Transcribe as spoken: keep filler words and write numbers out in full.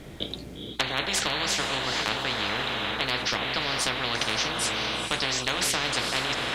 I've had these goggles for over half a year, and I've dropped them on several occasions, but there's no signs of any